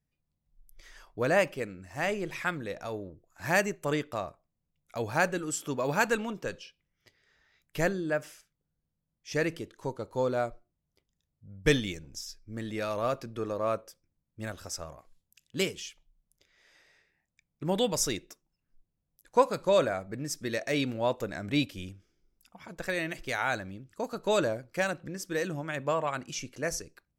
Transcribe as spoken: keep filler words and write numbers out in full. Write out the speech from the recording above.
ولكن هاي الحملة أو هذه الطريقة أو هذا الأسلوب أو هذا المنتج كلف شركة كوكاكولا بليونز مليارات الدولارات من الخسارة. ليش؟ الموضوع بسيط. كوكاكولا بالنسبة لأي مواطن أمريكي أو حتى خلينا نحكي عالمي، كوكاكولا كانت بالنسبة لهم عبارة عن إشي كلاسيك،